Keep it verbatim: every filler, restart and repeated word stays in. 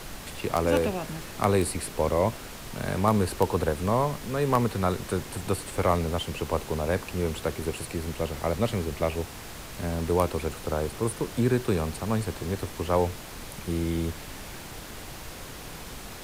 ale, ale jest ich sporo. Mamy spoko drewno, no i mamy te, te, te dosyć feralne w naszym przypadku nalepki. Nie wiem, czy takie ze wszystkich egzemplarzach, ale w naszym egzemplarzu była to rzecz, która jest po prostu irytująca. No niestety mnie to wkurzało i